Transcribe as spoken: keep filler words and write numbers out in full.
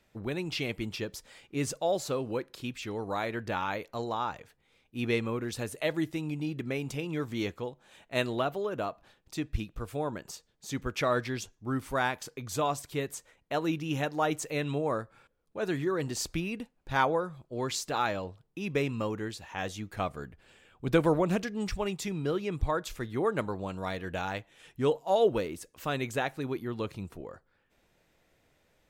Winning championships is also what keeps your ride or die alive. eBay Motors has everything you need to maintain your vehicle and level it up to peak performance. Superchargers, roof racks, exhaust kits, L E D headlights, and more. Whether you're into speed, power, or style, eBay Motors has you covered. With over one hundred twenty-two million parts for your number one ride or die, you'll always find exactly what you're looking for.